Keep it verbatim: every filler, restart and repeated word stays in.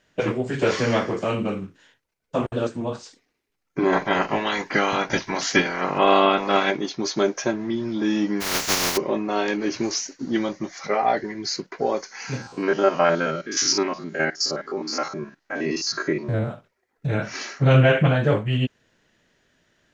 Dann rufe ich das schnell mal kurz an, dann haben wir das gemacht. Ja, ja, oh mein Gott, ich muss hier. Oh nein, ich muss meinen Termin legen. Oh nein, ich muss jemanden fragen im Support. Und mittlerweile ist es nur noch ein Werkzeug, um Sachen erledigt zu kriegen. Ja, ja. Und dann merkt man eigentlich auch, wie